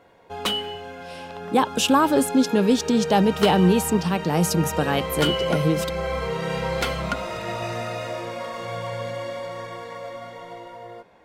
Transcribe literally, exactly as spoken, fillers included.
Ja, Schlaf ist nicht nur wichtig, damit wir am nächsten Tag leistungsbereit sind. Er hilft